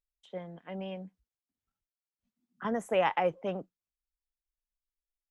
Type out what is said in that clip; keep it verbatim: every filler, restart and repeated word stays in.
I mean, honestly, I, I think